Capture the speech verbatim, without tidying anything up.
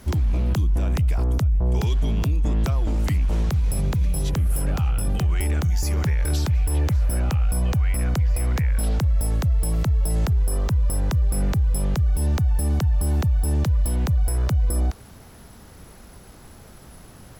Todo mundo tá ligado, todo mundo tá ouvindo. D J Fran, Oveira Misiones. D J Fran, Oveira Misiones.